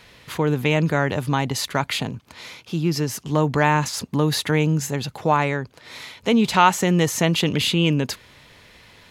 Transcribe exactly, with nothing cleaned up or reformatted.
for the vanguard of my destruction. He uses low brass, low strings, there's a choir. Then you toss in this sentient machine that's